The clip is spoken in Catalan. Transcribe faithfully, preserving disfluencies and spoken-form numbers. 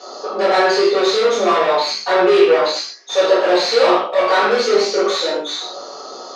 davant situacions noves, ambigües, sota pressió o canvis d'instruccions.